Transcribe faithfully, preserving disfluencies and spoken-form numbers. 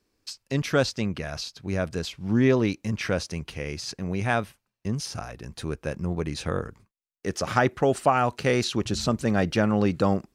interesting guest. We have this really interesting case, and we have insight into it that nobody's heard. It's a high-profile case, which is something I generally don't